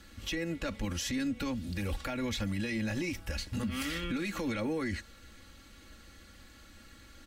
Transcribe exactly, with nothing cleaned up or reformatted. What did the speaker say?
ochenta por ciento de los cargos a Milei en las listas, ¿no? Mm. Lo dijo Grabois